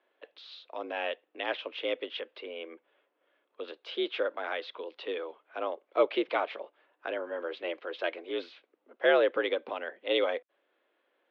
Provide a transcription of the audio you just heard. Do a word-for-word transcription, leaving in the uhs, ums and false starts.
on that national championship team was a teacher at my high school too. I don't, oh, Keith Cottrell. I didn't remember his name for a second. He was apparently a pretty good punter. Anyway,